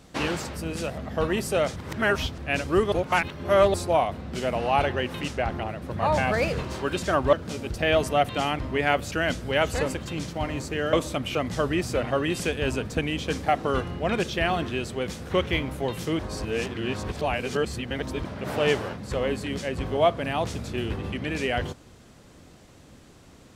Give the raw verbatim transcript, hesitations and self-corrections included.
This is harissa and arugula slaw. We got a lot of great feedback on it from our oh, passengers. Great. We're just going to run the tails left on. We have shrimp. We have shrimp. Some sixteen twenties here. Oh, some, some harissa. Harissa is a Tunisian pepper. One of the challenges with cooking for food is the flavor. So as you as you go up in altitude, the humidity actually